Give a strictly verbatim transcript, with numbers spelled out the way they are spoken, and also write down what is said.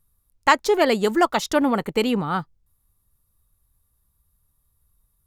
தச்சு வேலை எவ்ளோ கஷ்டம்னு உனக்கு தெரியுமா?